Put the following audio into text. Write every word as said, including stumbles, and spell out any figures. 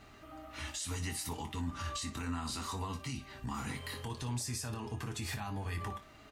Svedectvo o tom si pre nás zachoval ty, Marek. Potom si sadol oproti chrámovej pokladni.